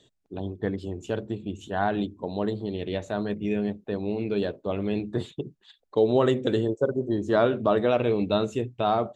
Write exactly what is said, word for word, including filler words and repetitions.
la inteligencia artificial y cómo la ingeniería se ha metido en este mundo y actualmente cómo la inteligencia artificial, valga la redundancia, está